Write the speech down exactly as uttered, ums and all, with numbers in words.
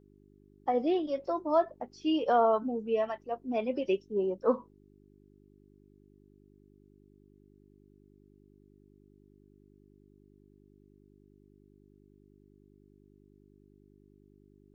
अरे ये तो बहुत अच्छी मूवी है, मतलब मैंने भी देखी है ये तो।